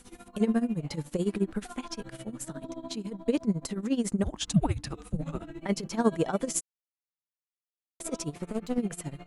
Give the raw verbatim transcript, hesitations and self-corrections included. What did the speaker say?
In a moment of vaguely prophetic foresight, she had bidden Therese not to wait up for her, and to tell the others for their doing so.